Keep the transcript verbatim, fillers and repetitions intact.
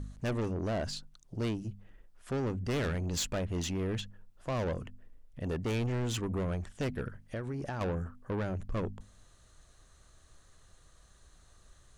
Nevertheless, Lee, full of daring despite his years, followed, and the dangers were growing thicker every hour around Pope.